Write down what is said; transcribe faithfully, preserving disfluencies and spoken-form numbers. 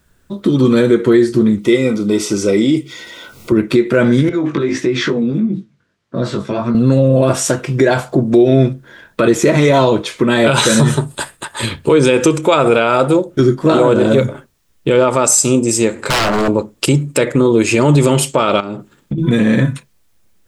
tudo, né? Depois do Nintendo, desses aí, porque pra mim o PlayStation um, nossa, eu falava, nossa, que gráfico bom, parecia real, tipo, na época, né? Pois é, tudo quadrado. Tudo E olha, eu, quadrado, eu olhava assim e dizia, caramba, que tecnologia, onde vamos parar? né?